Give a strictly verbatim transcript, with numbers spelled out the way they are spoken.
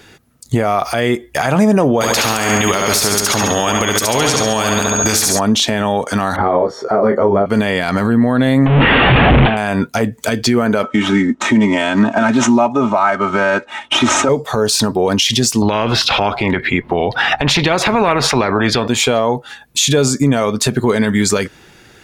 Yeah, I, I don't even know what time new episodes come on, but it's always on this one channel in our house at like eleven a.m. every morning. And I, I do end up usually tuning in, and I just love the vibe of it. She's so personable, and she just loves talking to people. And she does have a lot of celebrities on the show. She does, you know, the typical interviews like